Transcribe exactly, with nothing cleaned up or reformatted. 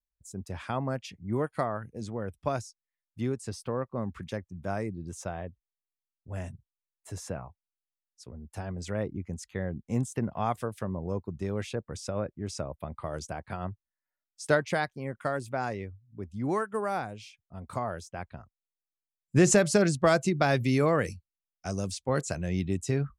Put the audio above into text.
into how much your car is worth. Plus, view its historical and projected value to decide when to sell. So when the time is right, you can secure an instant offer from a local dealership or sell it yourself on cars dot com. Start tracking your car's value with your garage on cars dot com. This episode is brought to you by Vuori. I love sports. I know you do too.